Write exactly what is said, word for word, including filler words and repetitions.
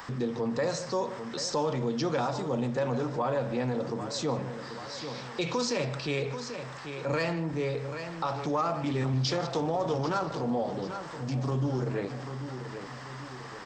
del contesto storico e geografico all'interno del quale avviene la propulsione. E cos'è che rende attuabile un certo modo o un altro modo di produrre